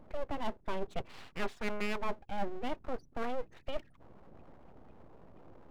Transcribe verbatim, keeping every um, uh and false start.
interessante as chamadas execuções fiscais.